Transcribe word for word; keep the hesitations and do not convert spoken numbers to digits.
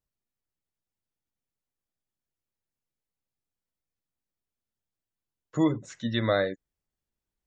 Putz, que demais.